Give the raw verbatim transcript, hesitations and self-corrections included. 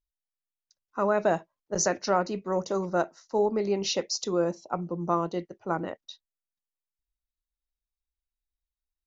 However, the Zentradi brought over four million ships to Earth and bombarded the planet.